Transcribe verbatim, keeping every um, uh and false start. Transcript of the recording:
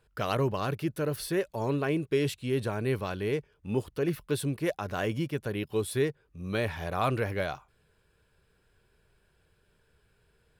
کاروبار کی طرف سے آن لائن پیش کیے جانے والے مختلف قسم کے ادائیگی کے طریقوں سے میں حیران رہ گیا۔